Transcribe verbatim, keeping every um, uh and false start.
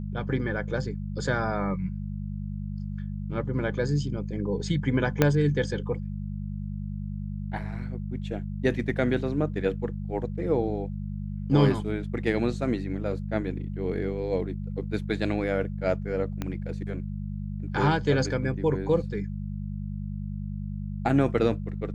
la primera clase. O sea, no la primera clase, sino tengo, sí, primera clase del tercer corte. Ah, pucha. ¿Y a ti te cambian las materias por corte o, o No, no, eso es? Porque digamos a mí sí me las cambian y yo veo ahorita, después ya no voy a ver cátedra comunicación. ah, Entonces te tal las vez un cambian tipo por es... corte. Ah, no, perdón, por corte.